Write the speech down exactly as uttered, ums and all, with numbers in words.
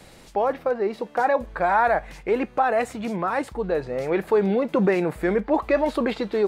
pode fazer isso, o cara é o cara, ele parece demais com o desenho, ele foi muito bem no filme, por que vão substituir